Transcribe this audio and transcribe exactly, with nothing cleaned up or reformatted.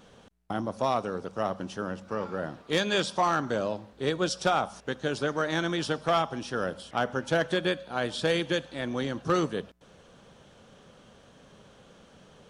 I'm a father of the crop insurance program. In this farm bill, it was tough because there were enemies of crop insurance. I protected it, I saved it, and we improved it.